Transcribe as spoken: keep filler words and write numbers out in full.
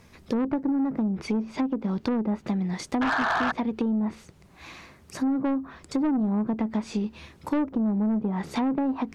銅鐸の中に吊り下げて音を出すための下も設計されています。その後、徐々に大型化し、後期のものでは最大ひゃく